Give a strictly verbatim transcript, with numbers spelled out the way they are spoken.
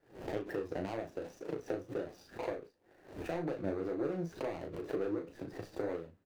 Haker's analysis, it says this, quote, John Whitmer was a willing scribe, but a reluctant historian.